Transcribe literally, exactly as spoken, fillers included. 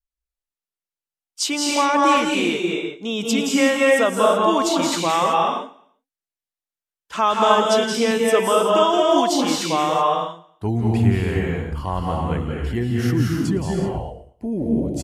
青蛙弟弟，你今天怎么不起床？他们今天怎么都不起床？冬天他们每天睡觉不起